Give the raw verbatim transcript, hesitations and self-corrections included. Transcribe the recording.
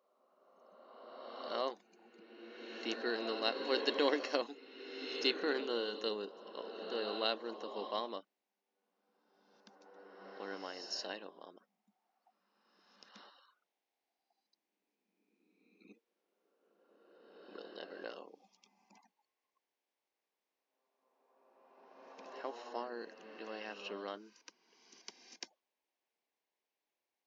Oh. Deeper in the lab. Where'd the door go? Deeper in the, the, the labyrinth of Obama. Or am I inside Obama? We'll never know. How far do I have to run?